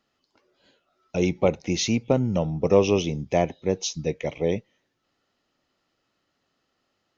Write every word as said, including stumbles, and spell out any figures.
Hi participen nombrosos intèrprets de carrer.